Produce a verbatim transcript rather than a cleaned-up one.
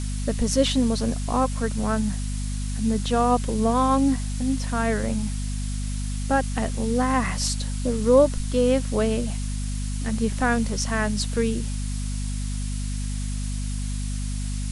The position was an awkward one, and the job long and tiring. But at last the rope gave way, and he found his hands free.